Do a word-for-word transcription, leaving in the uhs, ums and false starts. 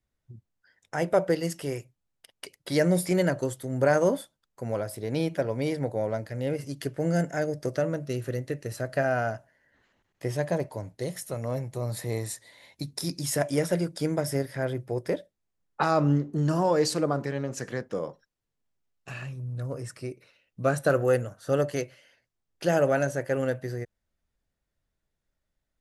Hay papeles que, que, que ya nos tienen acostumbrados, como La Sirenita, lo mismo, como Blancanieves, y que pongan algo totalmente diferente te saca, te saca de contexto, ¿no? Entonces, ¿y, qui- y, sa- ya salió quién va a ser Harry Potter? Ah, mm, no, eso lo mantienen en secreto. Ay, no, es que va a estar bueno, solo que, claro, van a sacar un episodio